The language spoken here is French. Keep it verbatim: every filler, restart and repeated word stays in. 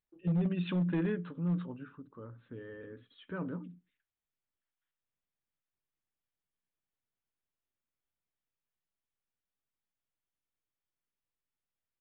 une émission télé tournée autour du foot, quoi. C'est c'est super bien.